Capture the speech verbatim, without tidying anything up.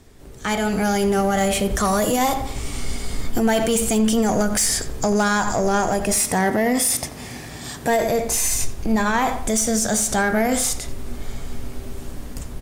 I don't really know what I should call it yet. You might be thinking it looks a lot, a lot like a starburst, but it's not. This is a starburst.